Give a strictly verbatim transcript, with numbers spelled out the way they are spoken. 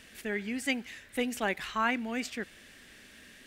They're using things like high moisture